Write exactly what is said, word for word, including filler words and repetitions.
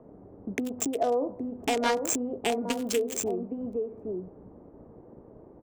B T O, M R T, and B J C.